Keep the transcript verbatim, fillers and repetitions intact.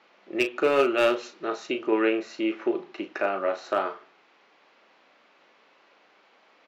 Nicole loves Nasi Goreng Seafood Tiga Rasa.